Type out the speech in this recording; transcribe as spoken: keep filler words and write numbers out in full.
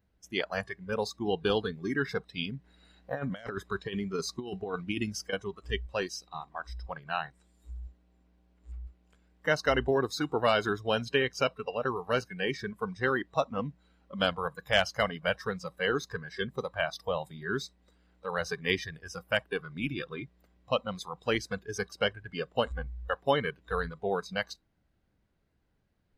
the Atlantic Middle School building leadership team, and matters pertaining to the school board meeting scheduled to take place on March twenty-ninth. Cass County Board of Supervisors Wednesday accepted a letter of resignation from Jerry Putnam, a member of the Cass County Veterans Affairs Commission for the past twelve years. The resignation is effective immediately. Putnam's replacement is expected to be appointment, appointed during the board's next